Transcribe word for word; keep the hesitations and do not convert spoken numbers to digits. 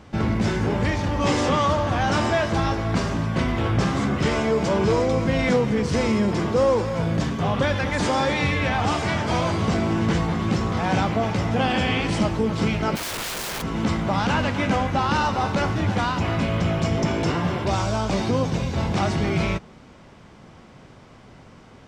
O ritmo do som era pesado. Subi o volume e o vizinho gritou: aumenta que isso aí é rock and roll. Era bom no trem, sacudindo a parada que não dava pra ficar. Guarda no tubo, as meninas.